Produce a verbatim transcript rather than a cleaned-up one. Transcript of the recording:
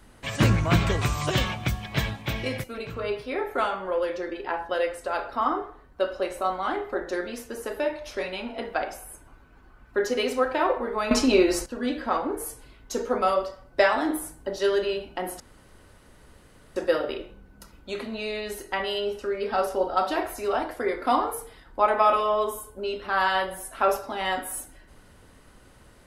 Sing, Michael, sing! It's Booty Quake here from roller derby athletics dot com, the place online for derby-specific training advice. For today's workout, we're going to use three cones to promote balance, agility, and stability. You can use any three household objects you like for your cones: water bottles, knee pads, houseplants,